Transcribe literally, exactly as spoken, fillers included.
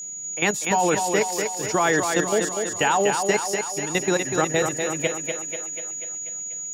and smaller sticks, drier cymbals, dowel sticks, manipulate drum heads and get